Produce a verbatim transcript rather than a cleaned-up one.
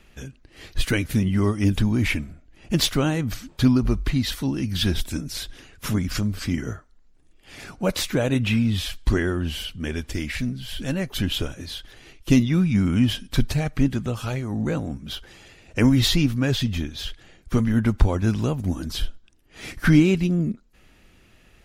Strengthen your intuition and strive to live a peaceful existence free from fear. What strategies, prayers, meditations, and exercise can you use to tap into the higher realms and receive messages from your departed loved ones? Creating